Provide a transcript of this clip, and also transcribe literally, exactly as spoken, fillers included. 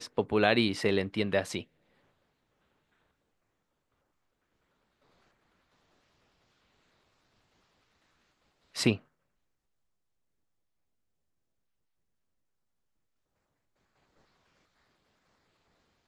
popular y se le entiende así. Sí,